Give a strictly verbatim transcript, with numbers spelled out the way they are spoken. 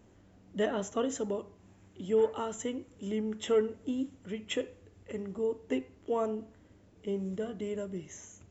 There are stories about Yeo Ah Seng, Lim Cherng Yih Richard and Goh Teck Phuan in the database